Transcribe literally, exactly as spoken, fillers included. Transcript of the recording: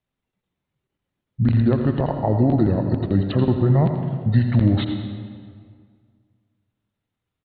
Bilaketa, adorea eta itxaropena ditu oso.